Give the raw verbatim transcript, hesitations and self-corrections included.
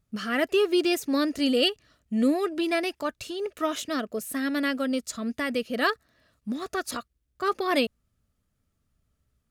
भारतीय विदेश मन्त्रीले नोटबिना नै कठिन प्रश्नहरूको सामना गर्ने क्षमता देखेर म त छक्क परेँ।